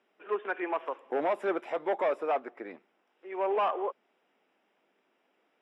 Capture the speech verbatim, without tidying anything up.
فلوسنا في مصر. ومصر بتحبكم يا استاذ عبد الكريم. اي والله و...